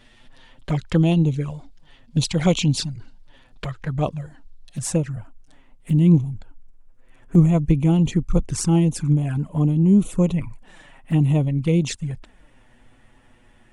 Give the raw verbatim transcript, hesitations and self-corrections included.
Doctor Mandeville, Mister Hutchinson, Doctor Butler, et cetera, in England, who have begun to put the science of man on a new footing and have engaged the